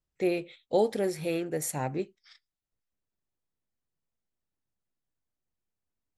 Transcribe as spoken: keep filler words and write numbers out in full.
ter outras rendas, sabe?